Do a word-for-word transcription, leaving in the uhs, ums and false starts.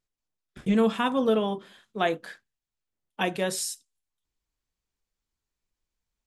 you know, have a little like, I guess,